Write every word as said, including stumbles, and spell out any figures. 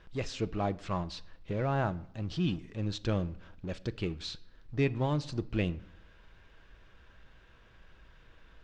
"Yes," replied Franz, "here I am," and he, in his turn, left the caves. They advanced to the plain.